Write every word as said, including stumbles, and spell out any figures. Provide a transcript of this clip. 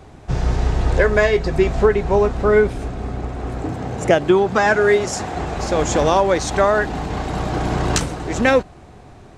They're made to be pretty bulletproof. It's got dual batteries, so she'll always start. There's no